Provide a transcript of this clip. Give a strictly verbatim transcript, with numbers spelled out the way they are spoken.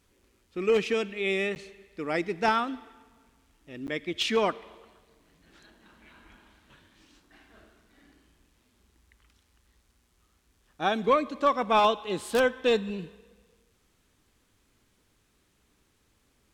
Solution is to write it down and make it short. I'm going to talk about a certain